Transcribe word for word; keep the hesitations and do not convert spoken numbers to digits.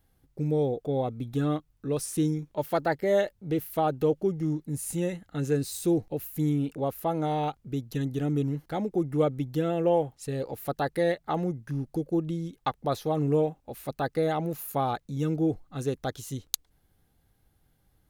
Kumo ko Abidjan lo sen ofatake befa do koju nsien anzen so ofin wafanga be jiran menu kamu ko ju Abidjan lo se ofatake amu ju kokodi akpaswanu lo ofatake amu fa Yango anzen takisi.